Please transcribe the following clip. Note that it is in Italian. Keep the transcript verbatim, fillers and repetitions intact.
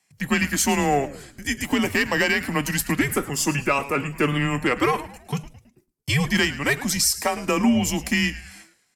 di quelli che sono di, di quella che è magari anche una giurisprudenza consolidata all'interno dell'Unione Europea. Però io direi non è così scandaloso che